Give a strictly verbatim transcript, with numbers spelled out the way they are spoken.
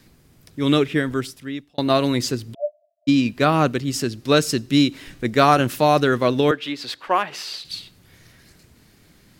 You'll note here in verse three, Paul not only says, blessed be God, but he says, blessed be the God and Father of our Lord Jesus Christ.